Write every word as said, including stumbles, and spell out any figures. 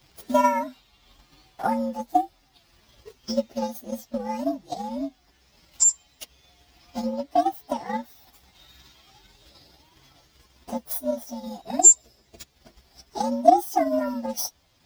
Now, on the tip, you place this one in, and you press the off. That's this way, huh? And there's some numbers